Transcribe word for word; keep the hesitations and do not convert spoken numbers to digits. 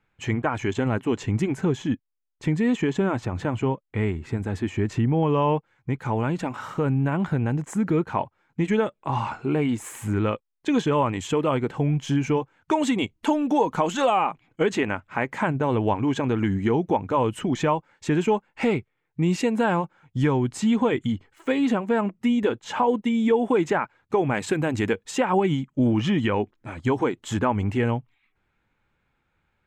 群大学生来做情境测试，请这些学生啊想象说，哎，现在是学期末咯，你考完一场很难很难的资格考，你觉得啊累死了。这个时候啊，你收到一个通知说，恭喜你通过考试啦！而且呢，还看到了网络上的旅游广告的促销，写着说，嘿，你现在哦有机会以非常非常低的超低优惠价购买圣诞节的夏威夷五日游啊，优惠直到明天哦。